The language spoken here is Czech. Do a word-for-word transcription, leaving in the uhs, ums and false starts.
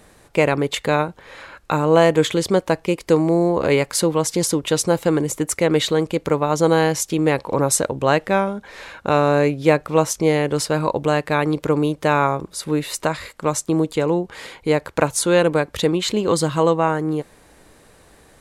keramička, ale došli jsme taky k tomu, jak jsou vlastně současné feministické myšlenky provázané s tím, jak ona se obléká, jak vlastně do svého oblékání promítá svůj vztah k vlastnímu tělu, jak pracuje nebo jak přemýšlí o zahalování.